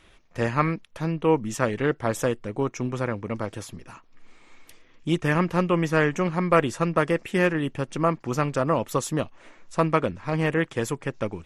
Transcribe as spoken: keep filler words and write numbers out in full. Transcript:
대함 탄도미사일을 발사했다고 중부사령부는 밝혔습니다. 이 대함 탄도미사일 중 한 발이 선박에 피해를 입혔지만 부상자는 없었으며 선박은 항해를 계속했다고